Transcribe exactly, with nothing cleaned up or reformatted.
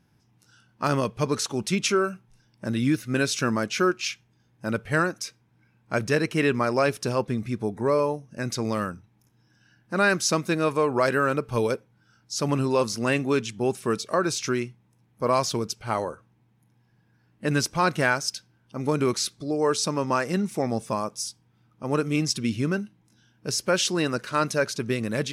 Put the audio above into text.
I'm a public school teacher and a youth minister in my church and a parent. I've dedicated my life to helping people grow and to learn. And I am something of a writer and a poet, someone who loves language both for its artistry, but also its power. In this podcast, I'm going to explore some of my informal thoughts on what it means to be human, especially in the context of being an educator.